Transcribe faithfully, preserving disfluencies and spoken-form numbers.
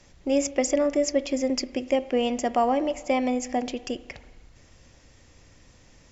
These personalities were chosen to pick their brains about what makes them and this country tick.